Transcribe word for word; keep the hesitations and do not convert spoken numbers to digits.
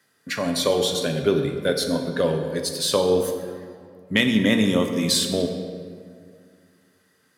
try and solve sustainability. That's not the goal. It's to solve many, many of these small